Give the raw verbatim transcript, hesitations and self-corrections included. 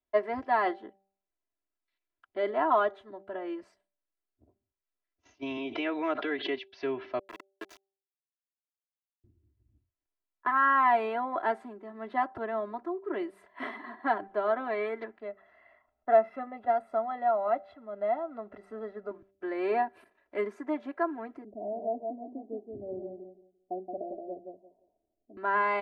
É verdade. Ele é ótimo pra isso. Sim, e tem algum ator que é tipo seu favorito? Ah, eu, assim, em termos de ator, eu amo Tom Cruise. Adoro ele, porque pra filme de ação ele é ótimo, né? Não precisa de dublê. Ele se dedica muito, então eu gosto muito dele. Mas